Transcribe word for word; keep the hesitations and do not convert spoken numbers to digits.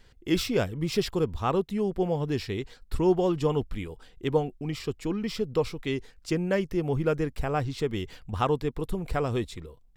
এশিয়ায়, বিশেষ করে ভারতীয় উপমহাদেশে থ্রোবল জনপ্রিয় এবং উনিশশো চল্লিশের দশকে চেন্নাইতে মহিলাদের খেলা হিসেবে ভারতে প্রথম খেলা হয়েছিল।